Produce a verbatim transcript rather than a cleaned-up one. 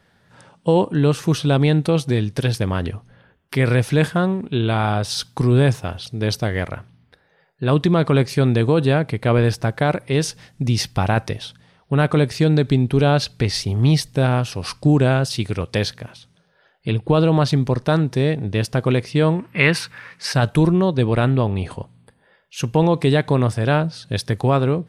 o los fusilamientos del tres de mayo, que reflejan las crudezas de esta guerra. La última colección de Goya que cabe destacar es Disparates, una colección de pinturas pesimistas, oscuras y grotescas. El cuadro más importante de esta colección es Saturno devorando a un hijo. Supongo que ya conocerás este cuadro,